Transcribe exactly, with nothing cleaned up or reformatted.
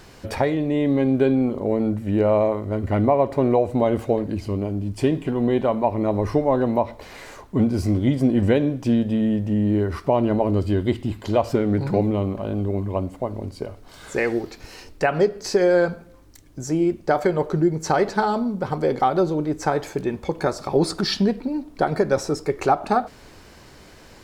Teilnehmenden und wir werden keinen Marathon laufen, meine Frau und ich, sondern die zehn Kilometer machen, haben wir schon mal gemacht. Und es ist ein Riesen-Event. Die, die, die Spanier machen das hier richtig klasse mit Trommlern und allen drum und dran. Freuen wir uns sehr. Sehr gut. Damit äh, Sie dafür noch genügend Zeit haben, haben wir gerade so die Zeit für den Podcast rausgeschnitten. Danke, dass es geklappt hat.